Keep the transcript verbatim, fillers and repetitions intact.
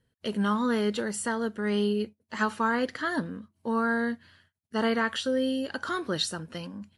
acknowledge or celebrate how far I'd come, or that I'd actually accomplished something.